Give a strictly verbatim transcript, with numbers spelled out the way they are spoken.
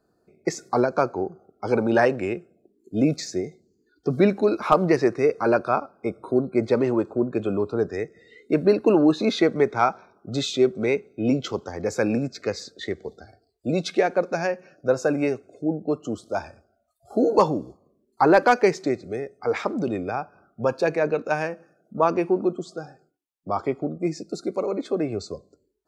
इस अलका को अगर मिलाएंगे लीच से तो बिल्कुल हम जैसे थे। अलका एक खून के जमे हुए खून के जो लोथड़े थे, ये बिल्कुल उसी शेप में था जिस शेप में लीच होता है, जैसा लीच का शेप होता है। लीच क्या करता है? दरअसल ये खून को चूसता है। हूबहू अलका के स्टेज में अल्हम्दुलिल्लाह बच्चा क्या करता है? माँ के खून को चूसता है। माँ के खून की हिस्से तो उसकी परवरिश हो रही है उस वक्त।